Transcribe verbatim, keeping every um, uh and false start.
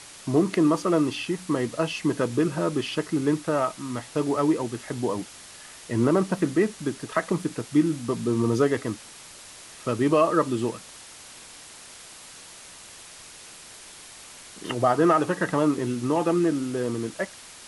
ممكن مثلًا الشيف ما يبقاش متبّلها بالشكل اللي أنت محتاجه أوي أو بتحبه أوي، إنما أنت في البيت بتتحكم في التتبيل ب بمزاجك أنت، فبيبقى أقرب لذوقك. وبعدين على فكرة كمان النوع ده من ال من الأكل